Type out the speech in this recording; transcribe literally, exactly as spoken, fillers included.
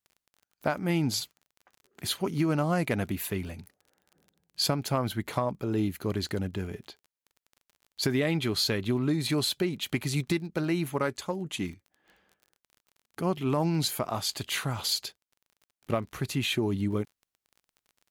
That means it's what you and I are going to be feeling. Sometimes we can't believe God is going to do it. So the angel said, "You'll lose your speech because you didn't believe what I told you." God longs for us to trust, but I'm pretty sure you won't